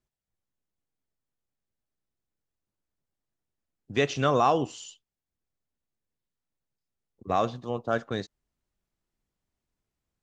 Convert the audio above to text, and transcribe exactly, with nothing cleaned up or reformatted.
Vietnã, Laos. Laos, eu tenho vontade de conhecer.